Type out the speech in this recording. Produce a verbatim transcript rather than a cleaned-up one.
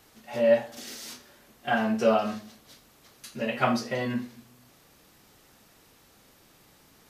here, and um, then it comes in